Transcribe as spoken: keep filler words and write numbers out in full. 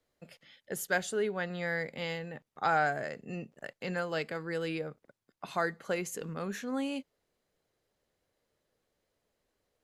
especially when you're in uh in a like a really hard place emotionally.